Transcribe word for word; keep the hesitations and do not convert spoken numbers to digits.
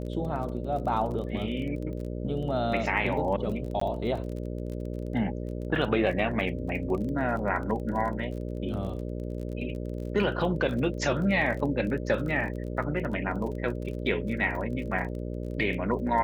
Su Hào thực ra vào được mà. Nhưng mà mày sai rồi. Chấm khó thế à? Ừ. Tức là bây giờ nhá, mày mày muốn làm nộm ngon đấy thì, ờ. thì tức là không cần nước chấm nha, không cần nước chấm nha. Tao không biết là mày làm nộm theo cái kiểu như nào ấy, nhưng mà để mà nộm ngon